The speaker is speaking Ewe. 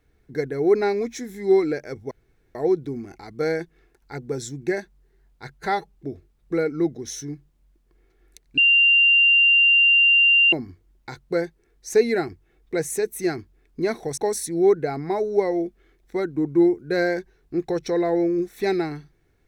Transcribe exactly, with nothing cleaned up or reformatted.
Geɖewo na ŋutsuviwo le eŋuawo dome abe agbezuge, akakpo kple logosu. Akpe, Seiram kple Setiam nye xɔ siwo ɖea mawuawo ƒe ɖoɖo ɖe ŋkɔtsɔlawo ŋu fiana.